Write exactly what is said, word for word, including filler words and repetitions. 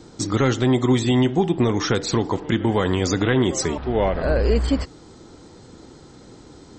Граждане Грузии не будут нарушать сроков пребывания за границей?